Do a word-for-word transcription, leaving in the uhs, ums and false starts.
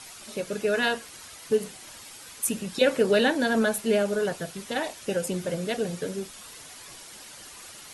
porque ahora, pues, si quiero que huelan, nada más le abro la tapita, pero sin prenderla, entonces